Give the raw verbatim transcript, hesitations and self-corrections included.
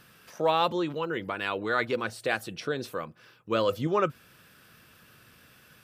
Probably wondering by now where I get my stats and trends from. Well, if you want to